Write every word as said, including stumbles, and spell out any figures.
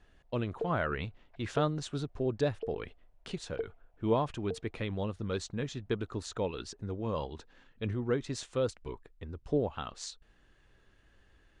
On inquiry, he found this was a poor deaf boy, Kitto, who afterwards became one of the most noted biblical scholars in the world, and who wrote his first book in the poorhouse.